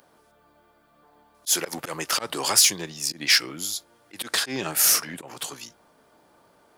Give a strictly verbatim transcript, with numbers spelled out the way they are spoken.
Cela vous permettra de rationaliser les choses et de créer un flux dans votre vie.